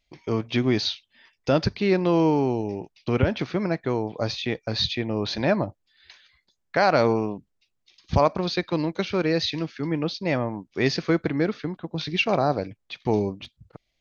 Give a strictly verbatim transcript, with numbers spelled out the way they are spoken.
Eu digo isso. Tanto que no durante o filme, né, que eu assisti, assisti no cinema, cara, eu falar pra você que eu nunca chorei assistindo filme no cinema. Esse foi o primeiro filme que eu consegui chorar, velho. Tipo,